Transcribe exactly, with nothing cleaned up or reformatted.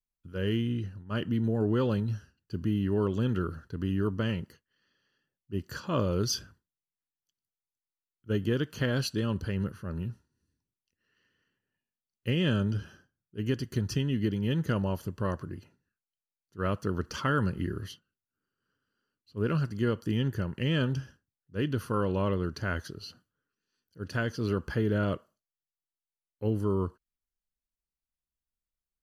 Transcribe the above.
they might be more willing to be your lender, to be your bank, because they get a cash down payment from you, and they get to continue getting income off the property throughout their retirement years. So they don't have to give up the income, and they defer a lot of their taxes. Their taxes are paid out over